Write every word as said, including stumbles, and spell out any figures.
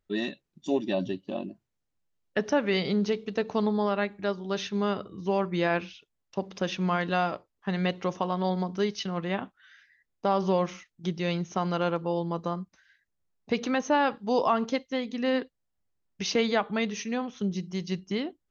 ve zor gelecek yani. E tabii İncek bir de konum olarak biraz ulaşımı zor bir yer. Toplu taşımayla hani metro falan olmadığı için oraya daha zor gidiyor insanlar araba olmadan. Peki mesela bu anketle ilgili bir şey yapmayı düşünüyor musun ciddi ciddi?